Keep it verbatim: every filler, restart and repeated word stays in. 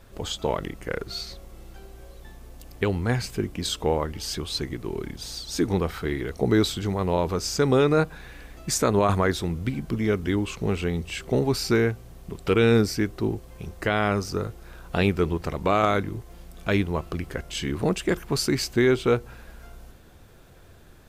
apostólicas. É o mestre que escolhe seus seguidores. Segunda-feira, começo de uma nova semana, está no ar mais um Bíblia Deus com a gente, com você, no trânsito, em casa, ainda no trabalho, aí no aplicativo, onde quer que você esteja,